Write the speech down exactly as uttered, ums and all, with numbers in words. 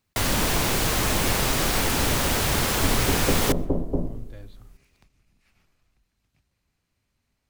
Montesa.